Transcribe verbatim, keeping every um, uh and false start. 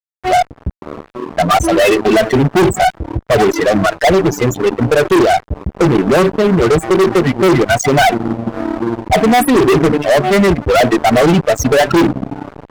La masa de aire polar que lo impulsa favorecerá un marcado descenso de temperatura en el norte y noreste del territorio nacional, además del evento de choque en el litoral de Tamaulipas y Veracruz.